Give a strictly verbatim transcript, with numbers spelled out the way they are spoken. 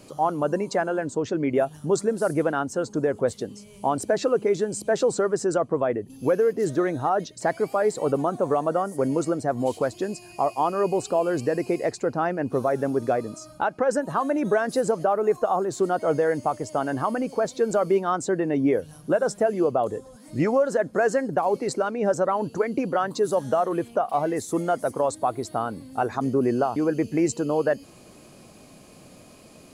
On Madani channel and social media, Muslims are given answers to their questions. On special occasions, special services are provided. Whether it is during Hajj, sacrifice, or the month of Ramadan, when Muslims have more questions, our honorable scholars dedicate extra time and provide them with guidance. At present, how many branches of Darul Ifta Ahl Sunnat are there in Pakistan, and how many questions are being answered in a year? Let us tell you about it. Viewers, at present, Dawat Islami has around twenty branches of Darul Ifta Ahl Sunnat across Pakistan. Alhamdulillah. You will be pleased to know that